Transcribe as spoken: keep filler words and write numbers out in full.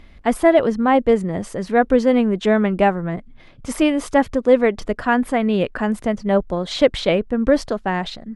I said it was my business, as representing the German government, to see the stuff delivered to the consignee at Constantinople shipshape and Bristol fashion.